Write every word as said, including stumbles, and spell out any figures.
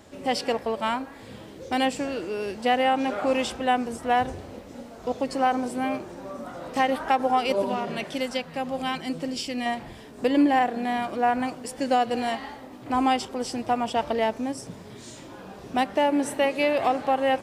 tashkil qilgan. Mana shu jarayonni ko'rish bilan bizlar o'quvchilarimizning tarixga bo'lgan e'tiborini, kelajakka bo'lgan intilishini, bilimlarini, ularning iste'dodini namoyish qilishini tomosha qilyapmiz. Maktabimizdagi olib borayotgan